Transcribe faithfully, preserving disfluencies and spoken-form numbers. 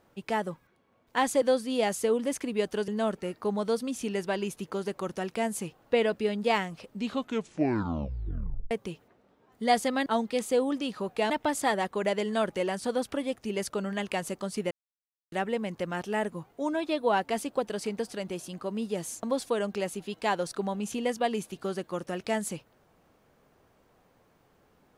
Hace dos días, Seúl describió otros del norte como dos misiles balísticos de corto alcance, pero Pyongyang dijo que fueron la semana, aunque Seúl dijo que a la pasada Corea del Norte lanzó dos proyectiles con un alcance considerablemente más largo. Uno llegó a casi cuatrocientas treinta y cinco millas. Ambos fueron clasificados como misiles balísticos de corto alcance.